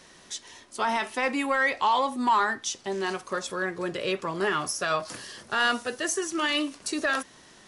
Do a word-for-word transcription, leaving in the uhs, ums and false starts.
So I have February, all of March, and then of course we're going to go into April now. So, um, but this is my two thousand